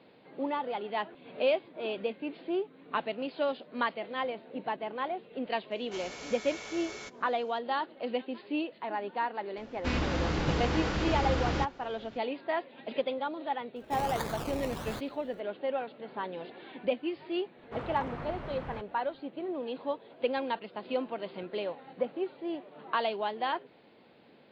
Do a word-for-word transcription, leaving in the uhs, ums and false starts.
una realidad. Es eh, decir sí a permisos maternales y paternales intransferibles. Decir sí a la igualdad es decir sí a erradicar la violencia de género. Decir sí a la igualdad para los socialistas es que tengamos garantizada la educación de nuestros hijos desde los cero a los tres años. Decir sí es que las mujeres que hoy están en paro, si tienen un hijo, tengan una prestación por desempleo. Decir sí a la igualdad